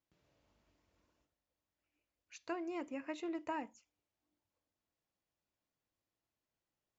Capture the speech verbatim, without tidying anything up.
что нет я хочу летать